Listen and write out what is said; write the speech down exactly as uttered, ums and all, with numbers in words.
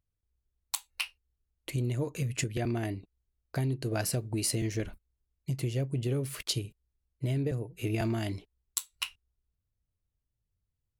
Twineho ebicu by'amaani kandi nitubaasa kugwisa enjura. Nitwijja kugira obufuki n'embeho eby'amaani.